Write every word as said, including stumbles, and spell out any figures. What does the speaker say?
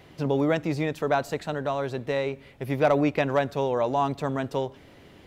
We rent these units for about six hundred dollars a day. If you've got a weekend rental or a long-term rental,